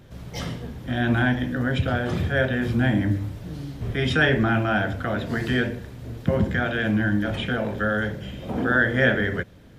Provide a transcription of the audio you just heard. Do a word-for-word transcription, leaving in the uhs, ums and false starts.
And I wished I had his name. He saved my life because we did both got in there and got shelled very, very heavy.